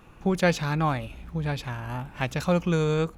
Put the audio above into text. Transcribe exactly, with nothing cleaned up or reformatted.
พูดช้าๆหน่อยพูดช้าๆหายใจเข้าลึก